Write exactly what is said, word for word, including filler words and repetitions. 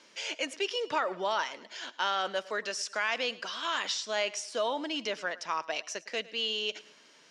In speaking part one, um, if we're describing, gosh, like so many different topics, it could be